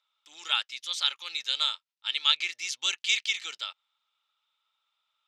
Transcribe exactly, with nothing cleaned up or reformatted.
तूं रातीचो सारको न्हिदना आनी मागीर दीसभर किरकिर करता.